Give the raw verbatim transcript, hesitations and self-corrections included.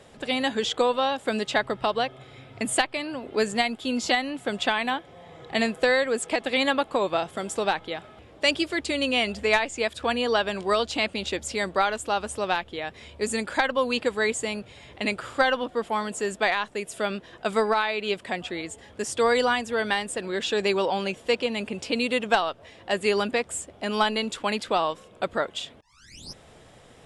Kateryna Hushkova from the Czech Republic. In second was Nanqing Shen from China. And in third was Kateryna Makova from Slovakia. Thank you for tuning in to the I C F twenty eleven World Championships here in Bratislava, Slovakia. It was an incredible week of racing and incredible performances by athletes from a variety of countries. The storylines were immense, and we're sure they will only thicken and continue to develop as the Olympics in London twenty twelve approach.